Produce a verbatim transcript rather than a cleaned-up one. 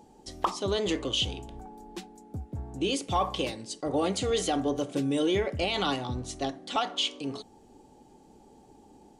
cylindrical shape. These pop cans are going to resemble the familiar anions that touch in